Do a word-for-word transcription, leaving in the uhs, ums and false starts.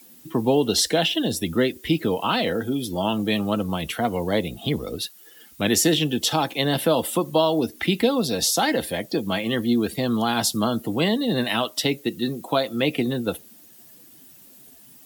Super Bowl discussion is the great Pico Iyer, who's long been one of my travel writing heroes. My decision to talk N F L football with Pico is a side effect of my interview with him last month when, in an outtake that didn't quite make it into the